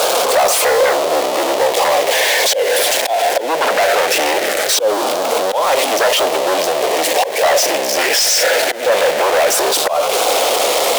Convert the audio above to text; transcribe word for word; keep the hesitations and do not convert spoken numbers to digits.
That's for a long time. So uh, a little bit of background here. So Mike is actually the reason that this podcast exists. People don't know what I this, but